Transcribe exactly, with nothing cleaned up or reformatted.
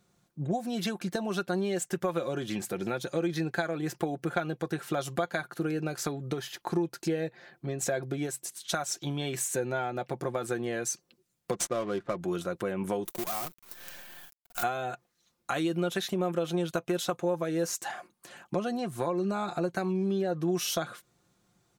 głównie dzięki temu, że to nie jest typowe origin story. Znaczy origin Carol jest poupychany po tych flashbackach, które jednak są dość krótkie, więc jakby jest czas i miejsce na, na poprowadzenie podstawowej fabuły, że tak powiem, wątku A. A, a jednocześnie mam wrażenie, że ta pierwsza połowa jest może nie wolna, ale tam mija dłuższa